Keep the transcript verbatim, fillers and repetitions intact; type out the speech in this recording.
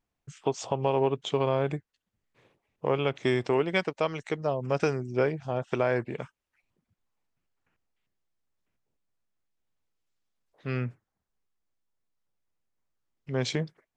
الفصحى عمالة برضه شغل عادي. أقول لك إيه، تقولي كده أنت بتعمل الكبدة عامة إزاي في العادي يعني؟ امم. ماشي.